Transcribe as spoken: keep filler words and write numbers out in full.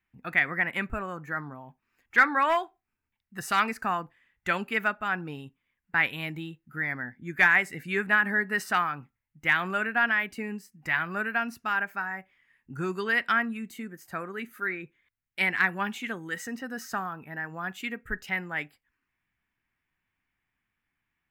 Okay, we're going to input a little drum roll. Drum roll! The song is called Don't Give Up On Me by Andy Grammer. You guys, if you have not heard this song, download it on iTunes, download it on Spotify, Google it on YouTube. It's totally free. And I want you to listen to the song, and I want you to pretend like